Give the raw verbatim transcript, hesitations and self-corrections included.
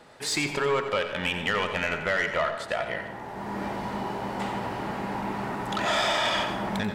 See through it, but I mean, you're looking at a very dark stout here. And